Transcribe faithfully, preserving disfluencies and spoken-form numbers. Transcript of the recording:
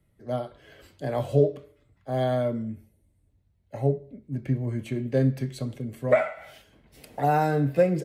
that. And I hope, um, I hope the people who tuned in took something from it. And things